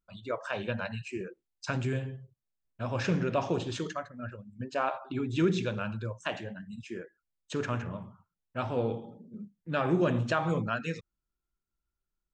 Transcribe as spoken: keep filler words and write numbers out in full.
啊，一定要派一个男的去参军，然后甚至到后期修长城的时候，你们家有有几个男的都要派几个男的去修长城。然后，那如果你家没有男的，